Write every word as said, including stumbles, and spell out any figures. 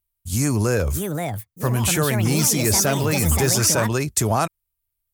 You live. You live. From ensuring easy assembly and disassembly to on.